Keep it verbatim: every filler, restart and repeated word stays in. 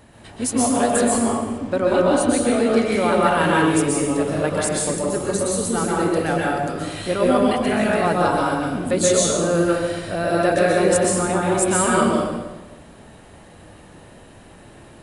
My smo recimo verovatno smo neke roditelji analizu unutar lekarske potvrde, prosto su znali da je to neophodno. Jer ovo ne traje dva dana, već od, dakle, da smo stalno